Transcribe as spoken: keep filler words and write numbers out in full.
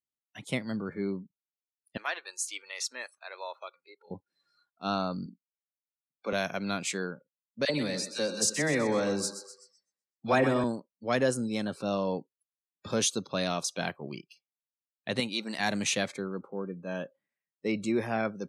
I can't remember who. It might have been Stephen A. Smith, out of all fucking people. Um, but I, I'm not sure. But anyways, the, the scenario was, why don't why doesn't the N F L push the playoffs back a week? I think even Adam Schefter reported that they do have the